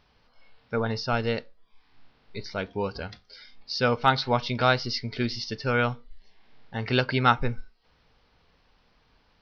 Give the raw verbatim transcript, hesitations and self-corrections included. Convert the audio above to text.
but when inside it, it's like water. So thanks for watching, guys. This concludes this tutorial, and good luck with your mapping.